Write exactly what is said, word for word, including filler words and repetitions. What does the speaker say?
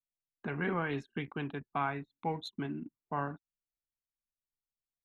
The river is frequented by sportsmen for